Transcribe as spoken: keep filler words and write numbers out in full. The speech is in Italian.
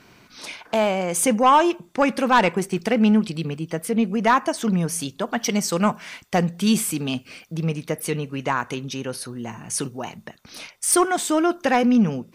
Eh, se vuoi puoi trovare questi tre minuti di meditazione guidata sul mio sito, ma ce ne sono tantissime di meditazioni guidate in giro sul, sul web. Sono solo tre minuti.